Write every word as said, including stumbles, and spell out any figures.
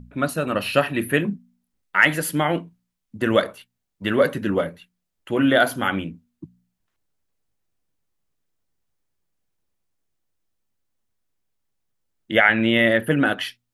مثلا رشح لي فيلم عايز اسمعه دلوقتي دلوقتي دلوقتي، تقول لي اسمع مين؟ يعني فيلم اكشن.